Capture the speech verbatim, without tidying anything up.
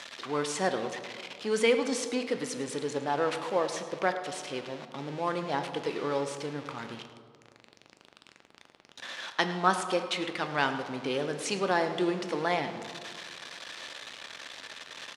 were settled, he was able to speak of his visit as a matter of course at the breakfast table on the morning after the Earl's dinner party. I must get you to come round with me, Dale, and see what I am doing to the land.